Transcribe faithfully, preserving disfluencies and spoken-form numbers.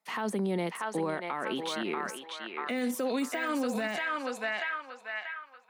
housing units, housing or units, R H Us. Or R H Us. And so what we found was that, was that